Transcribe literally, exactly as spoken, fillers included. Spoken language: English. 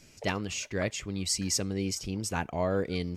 down the stretch when you see some of these teams that are in